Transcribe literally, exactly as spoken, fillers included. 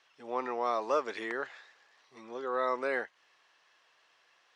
You're wondering why I love it here. You can look around there.